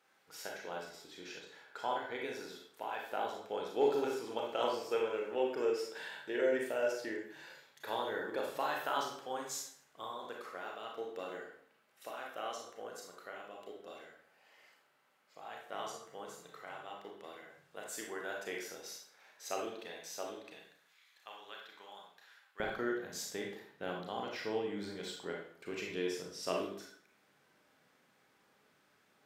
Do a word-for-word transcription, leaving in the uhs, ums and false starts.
centralized institutions. Connor Higgins is five thousand points. Vocalist is one thousand seven hundred. Vocalist, they already passed you. Connor, we got five thousand points on the crabapple butter. five thousand points on the crabapple butter. five thousand points on the crabapple butter. Let's see where that takes us. Salute gang, salute gang. I would like to go on record and state that I'm not a troll using a script. Twitching Jason, salute.